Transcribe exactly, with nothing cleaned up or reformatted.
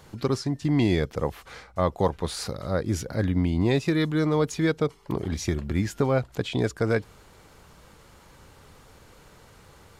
полутора сантиметров. Корпус из алюминия серебряного цвета, ну или серебристого, точнее сказать.